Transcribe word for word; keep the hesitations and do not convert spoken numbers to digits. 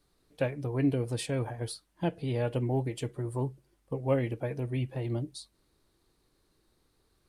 He looked out the window of the show house, happy he had a mortgage approval, but worried about the repayments.